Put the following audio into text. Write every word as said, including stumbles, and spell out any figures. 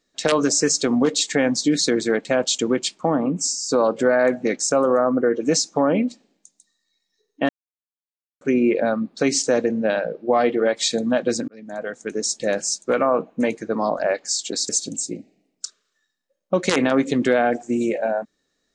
tell the system which transducers are attached to which points. So I'll drag the accelerometer to this point and um, place that in the Y direction. That doesn't really matter for this test, but I'll make them all X just for consistency. Okay, now we can drag the uh,